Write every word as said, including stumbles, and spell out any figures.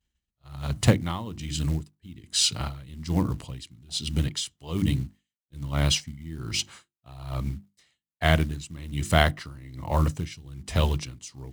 uh, technologies in orthopedics, uh, in joint replacement. This has been exploding in the last few years. Um, additives manufacturing, artificial intelligence,